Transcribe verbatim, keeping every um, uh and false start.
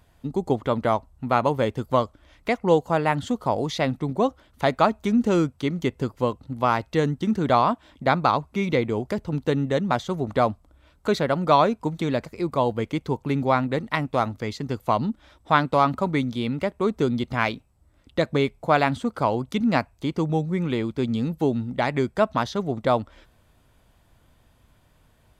của Cục Trồng trọt và Bảo vệ thực vật, các lô khoai lang xuất khẩu sang Trung Quốc phải có chứng thư kiểm dịch thực vật và trên chứng thư đó đảm bảo ghi đầy đủ các thông tin đến mã số vùng trồng, cơ sở đóng gói cũng như là các yêu cầu về kỹ thuật liên quan đến an toàn vệ sinh thực phẩm, hoàn toàn không bị nhiễm các đối tượng dịch hại. Đặc biệt, khoai lang xuất khẩu chính ngạch chỉ thu mua nguyên liệu từ những vùng đã được cấp mã số vùng trồng